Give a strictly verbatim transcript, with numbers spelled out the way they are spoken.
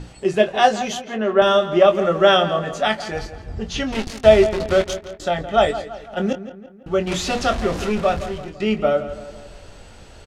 is that as you spin around the oven around on its axis, the chimney stays in virtually the same place. And then when you set up your three by three gazebo,